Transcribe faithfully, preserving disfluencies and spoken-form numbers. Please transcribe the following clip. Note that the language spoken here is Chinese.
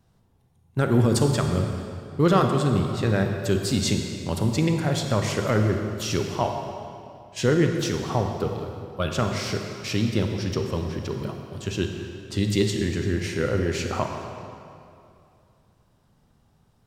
那如何抽奖呢？如何抽奖就是你现在就寄信哦，从今天开始到十二月九号，十二月九号的晚上十十一点五十九分五十九秒，就是其实截止日就是十二月十号。